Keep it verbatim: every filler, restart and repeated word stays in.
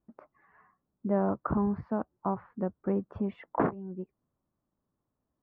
the consort of the British Queen Victoria.